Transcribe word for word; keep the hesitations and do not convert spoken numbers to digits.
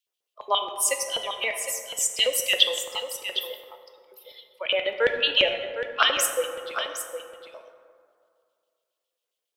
along with six other parents, is still scheduled, still scheduled for Annenberg Media. I'm Sleep. I'm Sleep.